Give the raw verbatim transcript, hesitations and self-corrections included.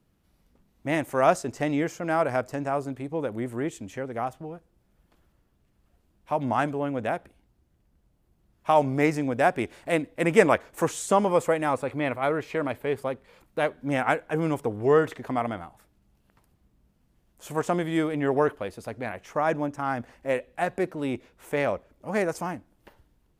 Man, for us in ten years from now to have ten thousand people that we've reached and share the gospel with, how mind-blowing would that be? How amazing would that be? And and again, like for some of us right now, it's like, man, if I were to share my faith like that, man, I, I don't even know if the words could come out of my mouth. So for some of you in your workplace, it's like, man, I tried one time, it epically failed. Okay, that's fine.